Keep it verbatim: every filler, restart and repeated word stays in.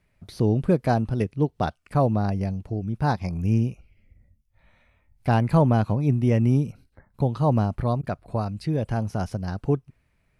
สูงเพื่อการผลิตลูกปัดเข้ามายังภูมิภาคแห่งนี้การเข้ามาของอินเดียนี้คงเข้ามาพร้อมกับความเชื่อทางศาสนาพุทธ